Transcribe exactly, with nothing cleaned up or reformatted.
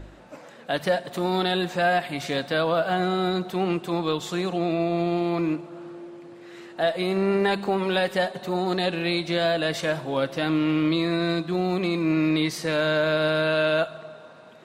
أتأتون الفاحشة وأنتم تبصرون أئنكم لتأتون الرجال شهوة من دون النساء